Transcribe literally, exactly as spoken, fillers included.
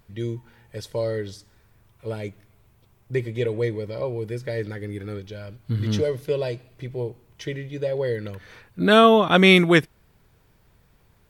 do as far as like they could get away with, oh, well, this guy is not going to get another job. Mm-hmm. Did you ever feel like people treated you that way or no? No, I mean, with